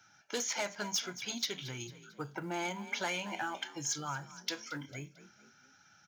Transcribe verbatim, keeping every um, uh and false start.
This happens repeatedly with the man playing out his life differently.